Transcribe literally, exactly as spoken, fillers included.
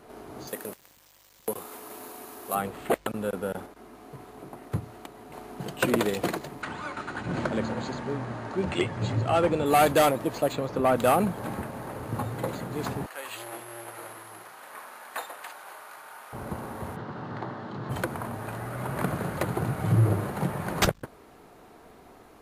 second floor, lying under the, the tree there. Alex wants to move quickly. She's either going to lie down, it looks like she wants to lie down. So just occasionally.